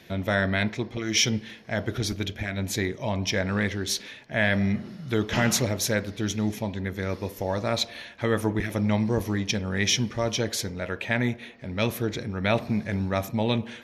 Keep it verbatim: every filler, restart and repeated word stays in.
environmental pollution uh, because of the dependency on generators. Um, the Council have said that there's no funding available for that. However, we have a number of regeneration projects in Letterkenny, in Milford, in Ramelton, in Rathmullen